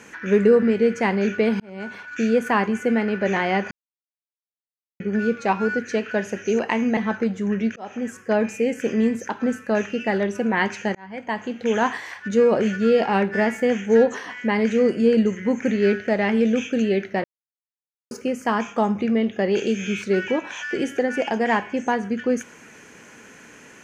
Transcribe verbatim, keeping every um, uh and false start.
Video मेरे channel पे है कि ये साड़ी से मैंने बनाया था, ये चाहो तो चेक कर सकते हो। एंड मैं यहाँ पे ज्वेलरी को अपने स्कर्ट से मींस अपने स्कर्ट के कलर से मैच करा है, ताकि थोड़ा जो ये ड्रेस है वो मैंने जो ये लुक बुक क्रिएट करा है, ये लुक क्रिएट करा उसके साथ कॉम्प्लीमेंट करे एक दूसरे को। तो इस तरह से अगर आपके पास भी कोई